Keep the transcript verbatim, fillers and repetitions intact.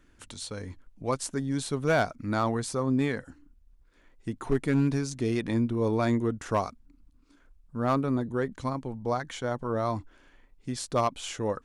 to say, "What's the use of that? Now we're so near." He quickened his gait into a languid trot. Rounding a great clump of black chaparral, he stopped short.